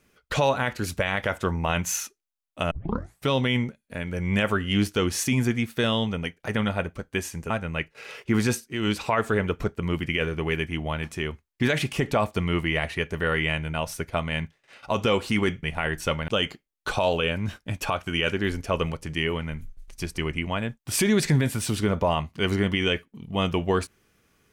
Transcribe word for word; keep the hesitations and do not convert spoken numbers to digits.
call actors back after months uh, filming and then never use those scenes that he filmed. And like, I don't know how to put this into that. And like, he was just, it was hard for him to put the movie together the way that he wanted to. He was actually kicked off the movie actually at the very end and else to come in. Although he would, they hired someone like call in and talk to the editors and tell them what to do and then just do what he wanted. The studio was convinced this was going to bomb. It was going to be like one of the worst